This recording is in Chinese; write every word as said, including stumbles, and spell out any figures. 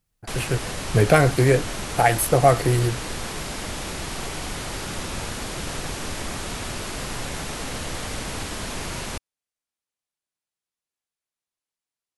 就是每半个月打一次的话，可以。